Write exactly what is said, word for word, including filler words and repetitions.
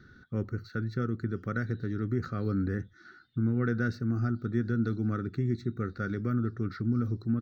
او په اقتصادي چارو کې د پراخې تجربې خاوند دی. نوموړی داسې مهال په دې دنده ګمارل کېږي چې پر طالبانو د ټول شموله حکومت